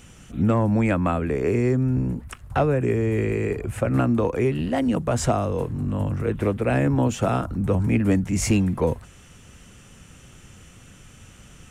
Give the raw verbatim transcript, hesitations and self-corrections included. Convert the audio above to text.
No, muy amable. Eh, a ver, eh, Fernando, el año pasado nos retrotraemos a dos mil veinticinco.